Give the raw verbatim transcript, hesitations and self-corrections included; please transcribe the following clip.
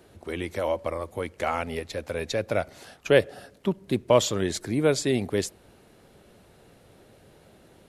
quelli che operano coi cani, eccetera, eccetera. Cioè tutti possono iscriversi in questi